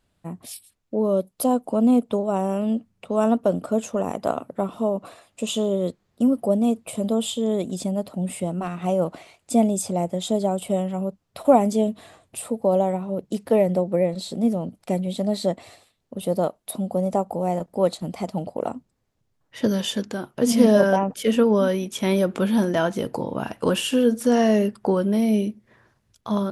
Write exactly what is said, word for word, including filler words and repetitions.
我在国内读完读完了本科出来的，然后就是因为国内全都是以前的同学嘛，还有建立起来的社交圈，然后突然间出国了，然后一个人都不认识，那种感觉真的是，我觉得从国内到国外的过程太痛苦了。是的，是的，而且没有办法。其实我以前也不是很了解国外，我是在国内，